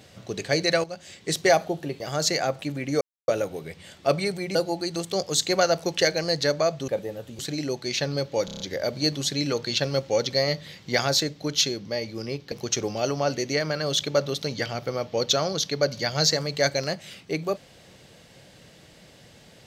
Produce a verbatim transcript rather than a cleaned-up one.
आपको दिखाई दे रहा होगा, इस पर आपको क्लिक, यहाँ से आपकी वीडियो अलग हो गई। अब ये वीडियो अलग हो गई दोस्तों, उसके बाद आपको क्या करना है, जब आप कर देना तो दूसरी लोकेशन में पहुंच गए। अब ये दूसरी लोकेशन में पहुंच गए हैं, यहाँ से कुछ मैं यूनिक कुछ रुमाल उमाल दे दिया है मैंने। उसके बाद दोस्तों यहाँ पे मैं पहुंचा हूँ। उसके बाद यहाँ से हमें क्या करना है, एक बार